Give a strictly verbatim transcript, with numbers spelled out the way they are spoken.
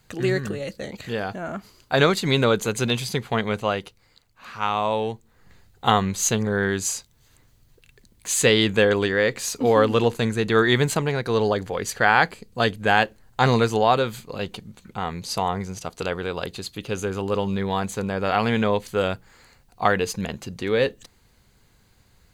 lyrically, mm-hmm. I think. Yeah. yeah. I know what you mean, though. It's That's an interesting point with, like, how um, singers say their lyrics or mm-hmm. little things they do, or even something like a little, like, voice crack. Like, that, I don't know, there's a lot of, like, um, songs and stuff that I really like just because there's a little nuance in there that I don't even know if the artist meant to do it.